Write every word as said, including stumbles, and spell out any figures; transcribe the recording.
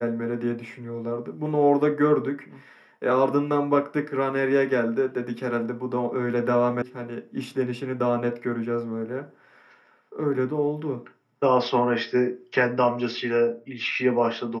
gelmeli diye düşünüyorlardı. Bunu orada gördük. E ardından baktık Ranieri'ye geldi. Dedik herhalde bu da öyle devam et. Hani işlenişini daha net göreceğiz böyle. Öyle de oldu. Daha sonra işte kendi amcasıyla ilişkiye başladı